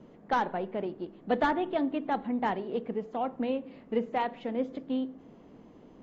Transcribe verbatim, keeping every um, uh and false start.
कार्रवाई करेगी। बता दें कि अंकिता भंडारी एक रिसोर्ट में रिसेप्शनिस्ट की